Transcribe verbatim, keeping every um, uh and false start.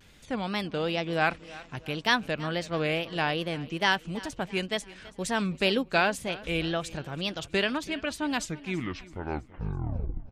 En este momento y ayudar a que el cáncer no les robe la identidad, muchas pacientes usan pelucas en los tratamientos, pero no siempre son asequibles para el